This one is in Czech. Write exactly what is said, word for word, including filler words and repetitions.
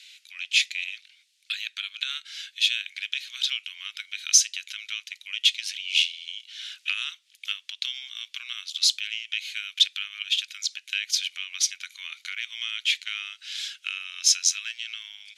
kuličky. A je pravda, že kdybych vařil doma, tak bych asi dětem dal ty kuličky z rýží a potom pro nás dospělí bych připravil ještě ten zbytek, což byla vlastně taková kari omáčka se zeleninou